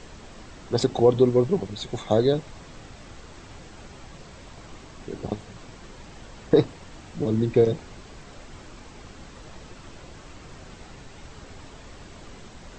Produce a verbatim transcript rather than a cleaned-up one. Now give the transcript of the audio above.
الناس الكبار دول برضو لما بيمسكوا في حاجة بيبقى- امال مين كده؟